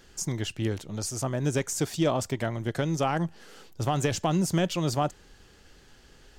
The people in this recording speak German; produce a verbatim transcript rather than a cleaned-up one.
gespielt und es ist am Ende sechs zu vier ausgegangen und wir können sagen, das war ein sehr spannendes Match und es war